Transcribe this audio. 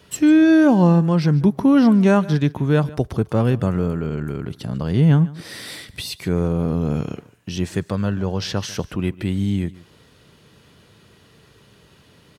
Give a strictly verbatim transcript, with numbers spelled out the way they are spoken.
Sûr, euh, moi j'aime beaucoup Jengar que j'ai découvert pour préparer ben, le, le, le, le calendrier, hein, puisque euh, j'ai fait pas mal de recherches sur tous les pays